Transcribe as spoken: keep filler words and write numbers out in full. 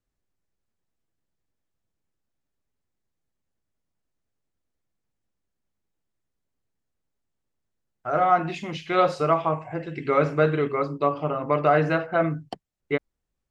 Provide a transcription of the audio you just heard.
انا ما عنديش مشكله الصراحه في حته الجواز بدري والجواز متاخر، انا برضه عايز افهم